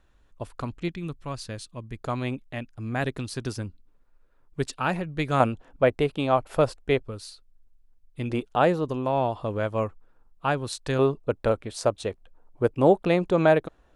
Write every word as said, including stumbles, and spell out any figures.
of completing the process of becoming an American citizen, which I had begun by taking out first papers. In the eyes of the law, however, I was still a Turkish subject, with no claim to America.